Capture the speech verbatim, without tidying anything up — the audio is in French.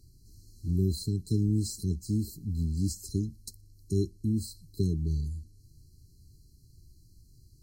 Le centre administratif du district est Ust-Khabr.